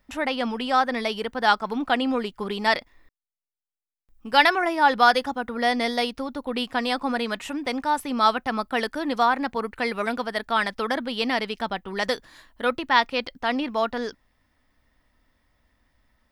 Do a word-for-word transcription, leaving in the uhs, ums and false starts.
அடைய முடியாத நிலை இருப்பதாகவும் கனிமொழி கூறினார். கனமழையால் பாதிக்கப்பட்டுள்ள நெல்லை, தூத்துக்குடி, கன்னியாகுமரி மற்றும் தென்காசி மாவட்ட மக்களுக்கு நிவாரணப் பொருட்கள் வழங்குவதற்கான தொடர்பு எண் அறிவிக்கப்பட்டுள்ளது. ரொட்டி பாக்கெட், தண்ணீர் பாட்டில்